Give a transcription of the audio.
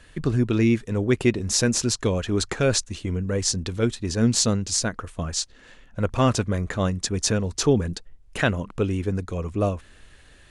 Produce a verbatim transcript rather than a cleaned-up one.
People who believe in a wicked and senseless God who has cursed the human race and devoted his own son to sacrifice and a part of mankind to eternal torment cannot believe in the God of love.